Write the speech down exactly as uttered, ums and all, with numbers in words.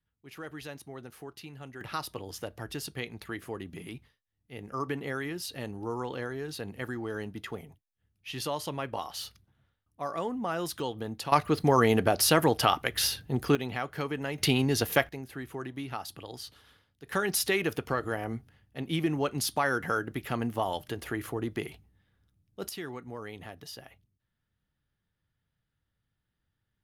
which represents more than fourteen hundred hospitals that participate in three forty B in urban areas and rural areas and everywhere in between. She's also my boss. Our own Miles Goldman talked with Maureen about several topics, including how COVID nineteen is affecting three forty B hospitals, the current state of the program, and even what inspired her to become involved in three forty B. Let's hear what Maureen had to say.